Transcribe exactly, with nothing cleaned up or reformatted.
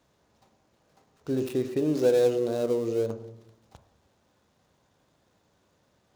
включи фильм заряженное оружие